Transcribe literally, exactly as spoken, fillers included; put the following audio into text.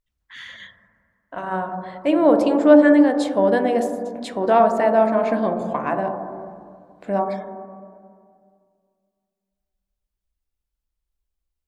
啊，因为我听说它那个球的那个球道赛道上是很滑的，不知道是。